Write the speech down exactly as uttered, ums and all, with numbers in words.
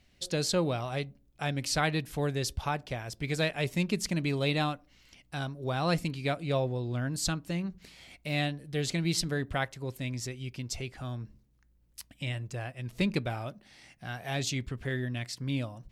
does so well. I, I'm excited for this podcast because I, I think it's going to be laid out um, well. I think you got, y'all will learn something, and there's going to be some very practical things that you can take home and uh, and think about uh, as you prepare your next meal.